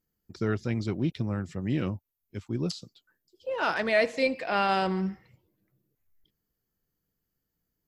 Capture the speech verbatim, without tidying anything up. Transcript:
there are things that we can learn from you if we listened. Yeah, I mean, I think um,